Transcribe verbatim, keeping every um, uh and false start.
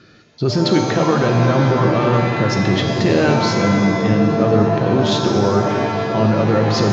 So since we've covered a number of presentation tips and, and other posts or on other episodes